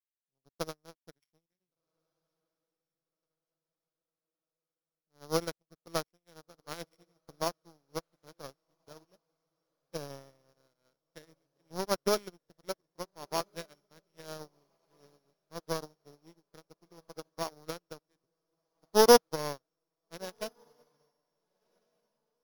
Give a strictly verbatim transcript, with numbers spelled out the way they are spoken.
مثلا نفطر عشرين جنيه. أنا بقول لك ممكن تطلع عشرين جنيه. أنا معايا عشرين طلعته ورحت تلاتة وعشرين دولة. آه، كان اللي هما الدول اللي بتسافر لها بالانفراد مع بعض زي ألمانيا والمجر والنرويج والكلام ده كله، هما جنب بعض، وهولندا وكده، وفي أوروبا. أنا أسافر